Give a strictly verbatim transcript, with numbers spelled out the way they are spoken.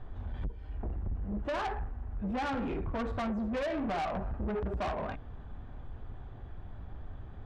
That value corresponds very well with the following.